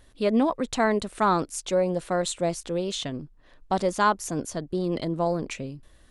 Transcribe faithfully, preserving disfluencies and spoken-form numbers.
He had not returned to France during the First Restoration, but his absence had been involuntary.